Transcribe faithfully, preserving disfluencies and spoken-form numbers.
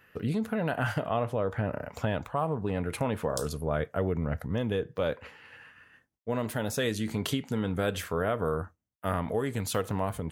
You can put an autoflower plant probably under twenty-four hours of light. I wouldn't recommend it, but what I'm trying to say is you can keep them in veg forever, um, or you can start them off in